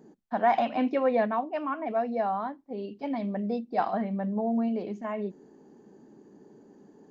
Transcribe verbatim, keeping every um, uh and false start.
Thật ra em em chưa bao giờ nấu cái món này bao giờ á, thì cái này mình đi chợ thì mình mua nguyên liệu sao vậy?